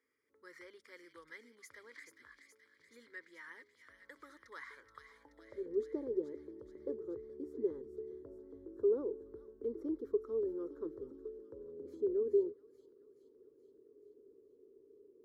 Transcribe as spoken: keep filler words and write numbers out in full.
وذلك لضمان مستوى الخدمة. للمبيعات اضغط واحد. للمشتريات اضغط اثنان. Hello and thank you for calling our company. If you know the